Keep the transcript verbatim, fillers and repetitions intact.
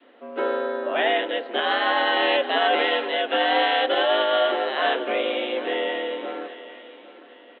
When it's night out in Nevada, I'm dreaming.